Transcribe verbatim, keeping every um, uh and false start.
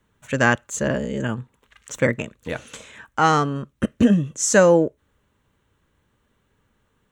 After that, uh, you know, it's fair game. Yeah. Um. So